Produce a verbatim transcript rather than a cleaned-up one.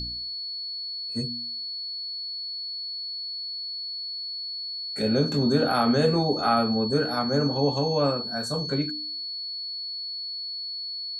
إيه؟ كلمت مدير اعماله ع- مدير اعماله، ما هو هو عصام كليك.